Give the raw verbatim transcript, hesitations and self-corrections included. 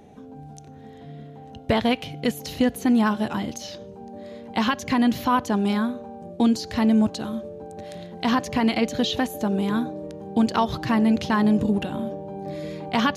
Berek ist vierzehn Jahre alt. Er hat keinen Vater mehr und keine Mutter. Er hat keine ältere Schwester mehr und auch keinen kleinen Bruder. Er hat